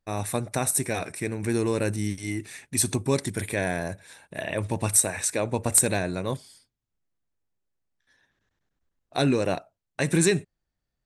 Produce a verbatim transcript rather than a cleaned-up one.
Ah, fantastica, che non vedo l'ora di, di sottoporti perché è un po' pazzesca, un po' pazzerella, no? Allora, hai presente?